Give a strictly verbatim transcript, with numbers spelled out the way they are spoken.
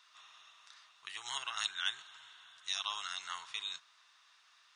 وجمهور أهل العلم يرون أنه في